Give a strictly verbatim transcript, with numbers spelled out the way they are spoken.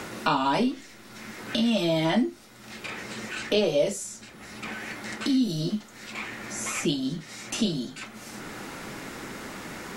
I N S E C T.